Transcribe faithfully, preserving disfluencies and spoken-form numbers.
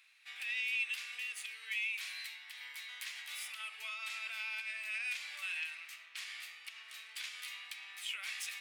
Pain and misery, it's not what I had planned. Tried to